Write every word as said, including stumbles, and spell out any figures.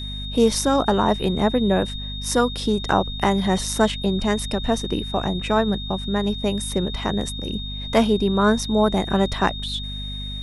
He is so alive in every nerve, so keyed up, and has such intense capacity for enjoyment of many things simultaneously, that he demands more than other types.